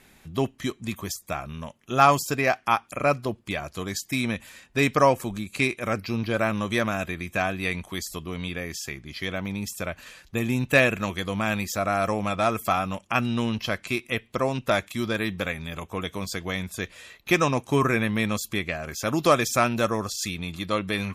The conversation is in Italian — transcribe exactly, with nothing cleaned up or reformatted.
doppio di quest'anno. L'Austria ha raddoppiato le stime dei profughi che raggiungeranno via mare l'Italia in questo duemilasedici. La ministra dell'Interno, che domani sarà a Roma da Alfano, annuncia che è pronta a chiudere il Brennero, con le conseguenze che non occorre nemmeno spiegare. Saluto Alessandro Orsini, gli do il ben,